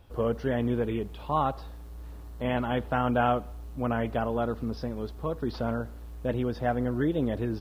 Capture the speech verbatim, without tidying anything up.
poetry. I knew that he had taught, and I found out when I got a letter from the Saint Louis Poetry Center that he was having a reading at his